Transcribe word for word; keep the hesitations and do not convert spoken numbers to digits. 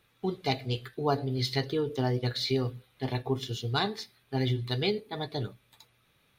Un tècnic o administratiu de la Direcció de Recursos Humans de l'Ajuntament de Mataró.